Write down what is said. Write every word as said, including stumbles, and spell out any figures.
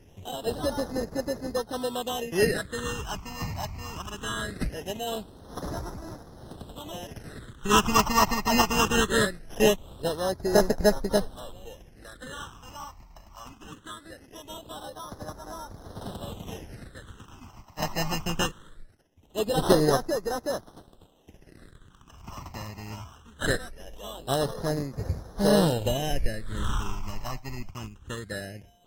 Uh, there's symptoms, symptoms don't come in my body. Yeah. I feel it, I feel it, I feel it, I'm gonna die. Right now. Come on, come on, come on, come on, come on, come on, come on, come on. Yeah, yeah, right, yeah. That's it, that's it, that's it. Gracias, gracias, gracias. Shit. I was playing so bad, I just, like, I really playing so bad.